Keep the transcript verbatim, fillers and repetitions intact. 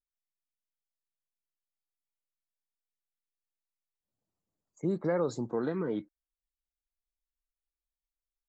Sí, claro, sin problema. Y